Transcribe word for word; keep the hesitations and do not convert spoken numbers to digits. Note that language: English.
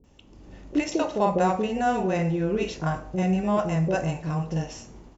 Please look for Belvina when you reach Animal and Bird Encounters.